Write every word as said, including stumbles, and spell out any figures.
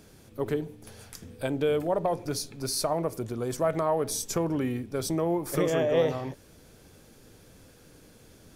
Okay. And uh, what about this, the sound of the delays? Right now it's totally, there's no filtering yeah, going yeah. on.